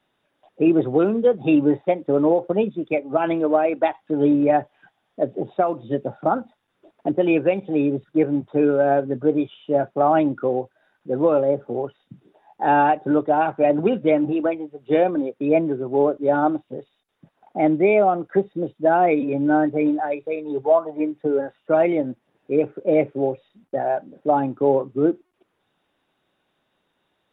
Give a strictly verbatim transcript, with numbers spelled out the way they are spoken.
He was wounded. He was sent to an orphanage. He kept running away back to the, uh, the soldiers at the front until he eventually was given to uh, the British uh, Flying Corps, the Royal Air Force, uh, to look after. And with them, he went into Germany at the end of the war, at the armistice. And there on Christmas Day in nineteen eighteen, he wandered into an Australian Air, Air Force uh, Flying Corps group.